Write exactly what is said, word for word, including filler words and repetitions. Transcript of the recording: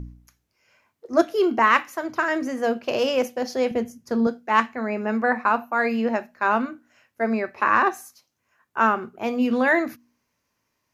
Looking back sometimes is okay, especially if it's to look back and remember how far you have come from your past. Um, and you learn